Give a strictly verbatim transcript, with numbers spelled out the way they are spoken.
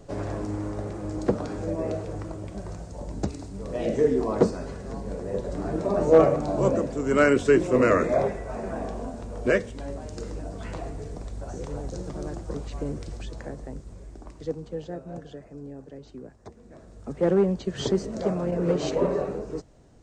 And here you are, son. Welcome to the United States of America. Next. Twoich świętych przykazań, żebym Cię żadnym grzechem nie obraziła. Ofiaruję Ci wszystkie moje myśli.